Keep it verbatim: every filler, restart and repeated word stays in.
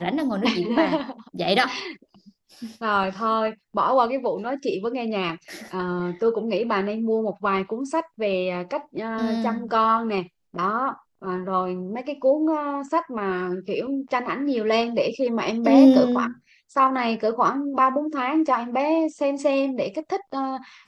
rảnh ra ngồi nói chuyện với bà. Vậy đó. Rồi thôi, bỏ qua cái vụ nói chuyện với nghe nhạc. À, tôi cũng nghĩ bà nên mua một vài cuốn sách về cách uh, chăm ừ. con nè. Đó, à, rồi mấy cái cuốn uh, sách mà kiểu tranh ảnh nhiều lên, để khi mà em bé cỡ khoảng ừ. sau này cỡ khoảng ba bốn tháng cho em bé xem xem để kích thích uh,